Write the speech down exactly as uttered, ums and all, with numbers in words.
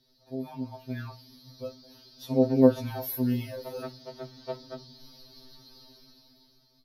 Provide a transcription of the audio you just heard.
pull them off now. But this whole board's now free of